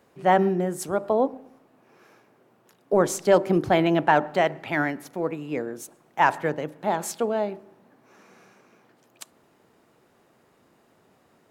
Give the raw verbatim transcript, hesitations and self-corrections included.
them miserable, or still complaining about dead parents forty years after they've passed away.